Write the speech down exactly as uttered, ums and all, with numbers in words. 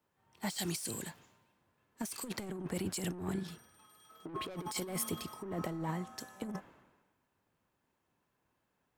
Lasciami sola. Ascolta e rompere i germogli. Un piede celeste ti culla dall'alto e un